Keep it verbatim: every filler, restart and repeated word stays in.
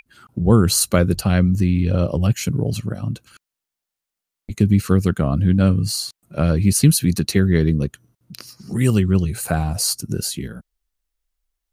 worse by the time the uh, election rolls around. He could be further gone. Who knows? Uh, he seems to be deteriorating like really, really fast this year.